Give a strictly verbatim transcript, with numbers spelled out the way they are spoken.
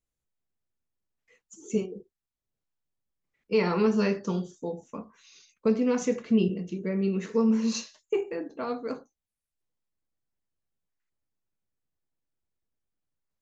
Sim. É, mas ela é tão fofa. Continua a ser pequenina, tipo, é minúscula, mas é adorável.